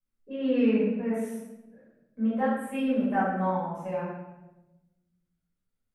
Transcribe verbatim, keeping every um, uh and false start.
Y pues mitad sí, mitad no, o sea,